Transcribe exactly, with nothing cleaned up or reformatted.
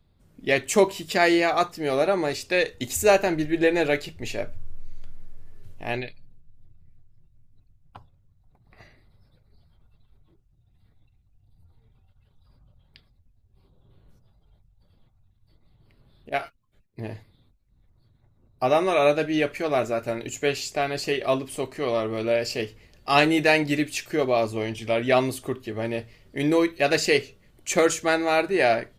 Ya çok hikayeye atmıyorlar ama işte ikisi zaten birbirlerine rakipmiş hep. Yani ya ne? Adamlar arada bir yapıyorlar zaten. Üç beş tane şey alıp sokuyorlar böyle şey. Aniden girip çıkıyor bazı oyuncular. Yalnız kurt gibi. Hani ünlü oy- ya da şey Churchman vardı ya.